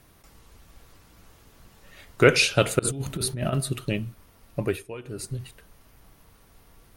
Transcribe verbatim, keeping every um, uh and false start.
Götsch hat versucht, es mir anzudrehen, aber ich wollte es nicht.